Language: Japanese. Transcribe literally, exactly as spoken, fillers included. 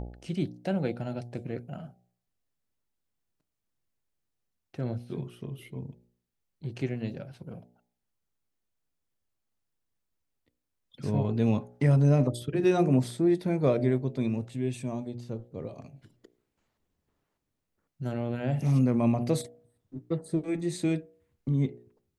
ギリ行ったのが行かなかったくらいかな。でも、そうそうそう。いけるね、じゃあ、それは。そう、でも、いや、で、なんか、それでなんかもう数字とにかく上げることにモチベーション上げてたから、なるほどね。なんだろう、まあ、また、数字数に